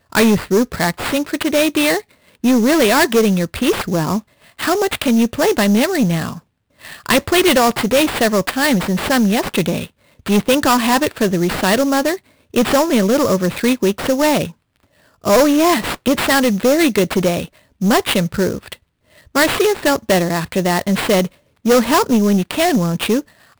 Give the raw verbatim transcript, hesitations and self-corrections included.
Are you through practicing for today, dear? You really are getting your piece well. How much can you play by memory now? I played it all today several times and some yesterday. Do you think I'll have it for the recital, Mother? It's only a little over three weeks away. Oh, yes, it sounded very good today, much improved. Marcia felt better after that and said, You'll help me when you can, won't you?